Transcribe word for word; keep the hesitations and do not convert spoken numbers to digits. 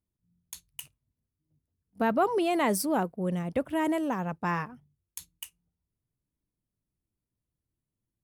Babanmu yana zuwa gona duk ranar Laraba.